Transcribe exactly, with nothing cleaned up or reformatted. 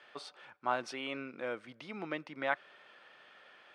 Mal sehen, äh, wie die im Moment die Märkte